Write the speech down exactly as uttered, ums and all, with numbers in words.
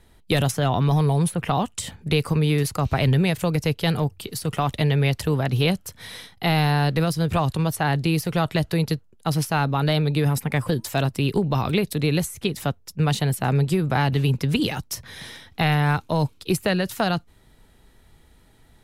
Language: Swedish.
göra sig av med honom såklart. Det kommer ju skapa ännu mer frågetecken och såklart ännu mer trovärdighet. Eh, det var som vi pratade om att så här, det är såklart lätt att inte alltså så här bara, nej men gud han snackar skit för att det är obehagligt och det är läskigt för att man känner så här, men gud vad är det vi inte vet? Eh, och istället för att